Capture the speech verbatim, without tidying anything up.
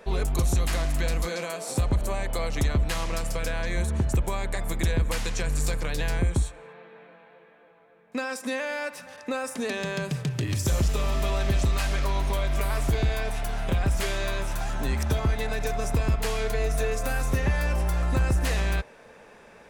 Улыбку все как первый раз. Запах твоей кожи, я в нем растворяюсь. С тобой как в игре, в этой части сохраняюсь. Нас нет, нас нет. И все, что было между нами, уходит в рассвет, рассвет. Никто не найдет нас с тобой, ведь здесь нас нет, нас нет.